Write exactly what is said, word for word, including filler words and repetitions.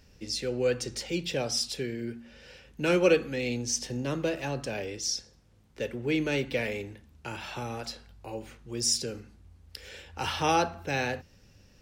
It's your word to teach us to know what it means to number our days, that we may gain a heart of wisdom, a heart that